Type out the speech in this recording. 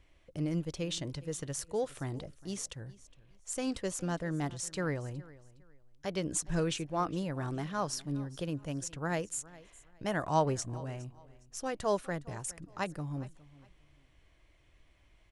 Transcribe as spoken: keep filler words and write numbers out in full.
an invitation to visit a school friend at Easter, saying to his mother magisterially, "I didn't suppose you'd want me around the house when you were getting things to rights. Men are always in the way. So I told Fred Bascom I'd go home with him."